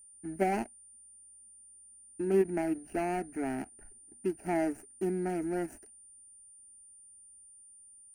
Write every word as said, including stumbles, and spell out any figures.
that made my jaw drop, because in my list